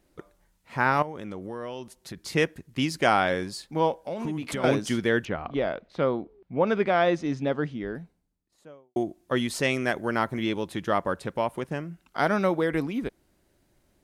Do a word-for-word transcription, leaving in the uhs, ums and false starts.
how in the world to tip these guys well, only who because, don't do their job. Yeah, so one of the guys is never here. So are you saying that we're not going to be able to drop our tip-off with him? I don't know where to leave it.